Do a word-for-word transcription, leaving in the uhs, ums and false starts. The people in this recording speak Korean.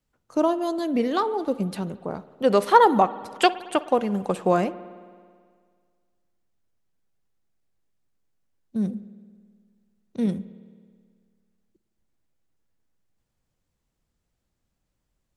그러면은 밀라노도 괜찮을 거야. 근데 너 사람 막 북적북적거리는 거 좋아해? 응, 응.